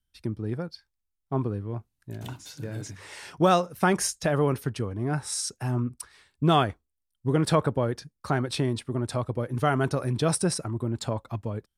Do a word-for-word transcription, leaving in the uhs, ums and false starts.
If you can believe it. Unbelievable. Yeah. Absolutely. Yes. Well, thanks to everyone for joining us. Um, now, we're going to talk about climate change. We're going to talk about environmental injustice, and we're going to talk about